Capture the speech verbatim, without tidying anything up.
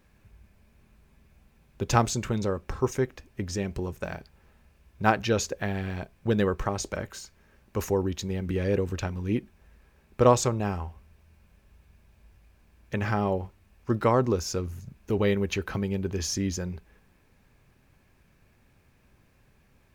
The Thompson twins are a perfect example of that. Not just at, when they were prospects before reaching the N B A at Overtime Elite, but also now. And how, regardless of the way in which you're coming into this season,